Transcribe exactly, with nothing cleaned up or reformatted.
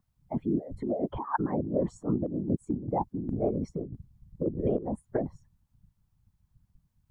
If you were to wear a cap, my dear, somebody would see you definitely very soon. With the name Express.